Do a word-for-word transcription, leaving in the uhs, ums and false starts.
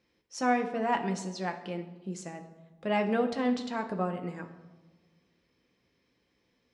"Sorry for that, Missus Rapkin," he said, "but I've no time to talk about it now."